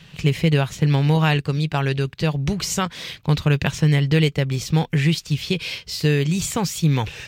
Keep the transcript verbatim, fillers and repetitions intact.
Les faits de harcèlement moral commis par le docteur Bouxin contre le personnel de l'établissement justifiaient ce licenciement.